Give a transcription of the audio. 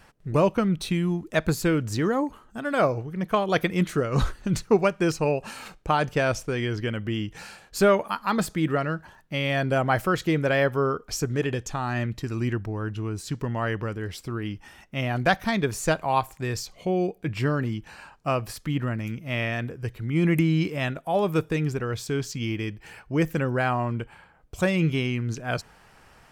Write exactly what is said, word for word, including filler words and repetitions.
Welcome to episode zero. I don't know. We're going to call it like an intro to what this whole podcast thing is going to be. So I'm a speedrunner, and uh, my first game that I ever submitted a time to the leaderboards was Super Mario Brothers three. And that kind of set off this whole journey of speedrunning and the community and all of the things that are associated with and around playing games as